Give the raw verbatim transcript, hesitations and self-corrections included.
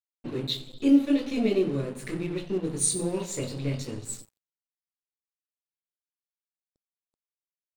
language, infinitely many words can be written with a small set of letters.